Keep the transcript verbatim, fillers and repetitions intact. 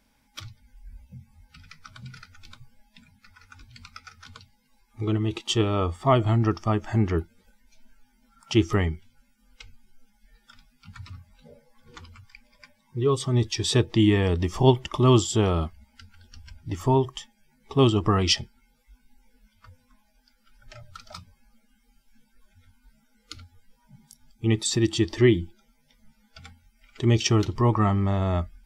I'm going to make it uh, five hundred five hundred G-frame. You also need to set the uh, default close uh, default close operation. You need to set it to three to make sure the program uh,